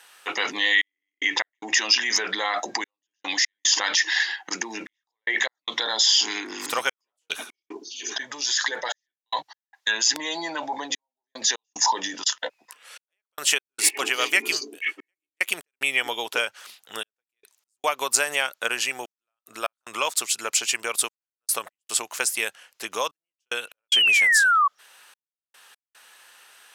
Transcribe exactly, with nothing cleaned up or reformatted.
pewnie i tak uciążliwe dla kupujących, musi stać w dużych kolejkach. To teraz trochę w tych dużych sklepach no, zmieni, no bo będzie więcej osób wchodzić do sklepu. Pan się spodziewa, w jakim, w jakim terminie mogą te łagodzenia reżimu dla handlowców czy dla przedsiębiorców nastąpić? To są kwestie tygodni czy raczej miesięcy?